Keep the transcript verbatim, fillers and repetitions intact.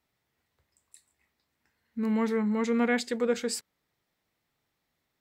Ну, може, може нарешті буде щось